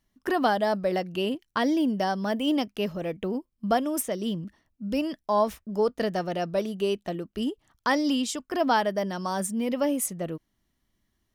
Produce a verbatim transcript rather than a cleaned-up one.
ಶುಕ್ರವಾರ ಬೆಳಗ್ಗೆ ಅಲ್ಲಿಂದ ಮದೀನಕ್ಕೆ ಹೊರಟು ಬನೂ ಸಲೀಂ ಬಿನ್ ಔಫ್ ಗೋತ್ರದವರ ಬಳಿಗೆ ತಲುಪಿ ಅಲ್ಲಿ ಶುಕ್ರವಾರದ ನಮಾಝ್ ನಿರ್ವಹಿಸಿದರು.